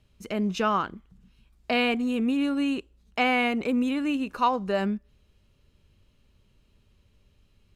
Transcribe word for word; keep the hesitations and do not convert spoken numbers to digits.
and John. And he immediately, and immediately he called them